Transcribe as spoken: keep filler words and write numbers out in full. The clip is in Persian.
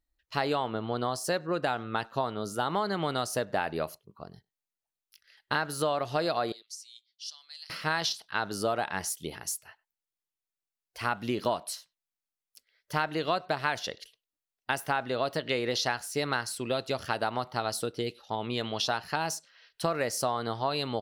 پیام مناسب رو در مکان و زمان مناسب دریافت میکنه. ابزارهای آی ام سی شامل هشت ابزار اصلی هستند. تبلیغات. تبلیغات به هر شکل، از تبلیغات غیر شخصی محصولات یا خدمات توسط یک حامی مشخص تا رسانه‌های